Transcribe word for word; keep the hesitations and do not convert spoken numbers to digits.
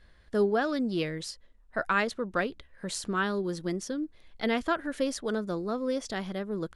Though well in years, her eyes were bright, her smile was winsome, and I thought her face one of the loveliest I had ever looked